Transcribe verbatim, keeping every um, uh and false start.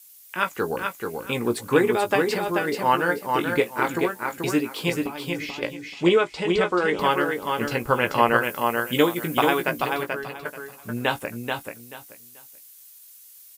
afterward. afterward. And what's great and what's about great that temporary, that temporary honor that you get afterward, afterward is that it can't, that it can't shit. You shit. When you have ten temporary honor and ten permanent honor, honor, you know what you can buy with that temporary? Nothing. Nothing. Nothing.